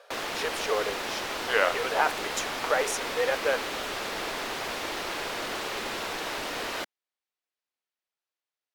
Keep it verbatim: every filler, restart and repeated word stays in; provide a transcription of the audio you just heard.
chip shortage. Yeah. It would have to be too pricey. They'd have to...